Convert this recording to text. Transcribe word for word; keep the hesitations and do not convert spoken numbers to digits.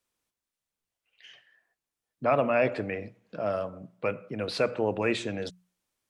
Not a myectomy, um, but, you know, septal ablation is